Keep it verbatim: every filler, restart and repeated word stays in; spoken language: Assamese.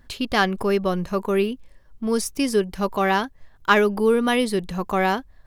লাঠি টানকৈ বন্ধ কৰি মুষ্টিযুদ্ধ কৰা আৰু গোৰ মাৰি যুদ্ধ কৰা